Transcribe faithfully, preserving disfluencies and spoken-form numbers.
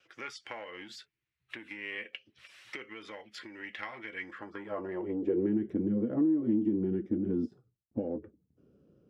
this pose to get good results in retargeting from the Unreal Engine mannequin. Now, the Unreal Engine mannequin is odd.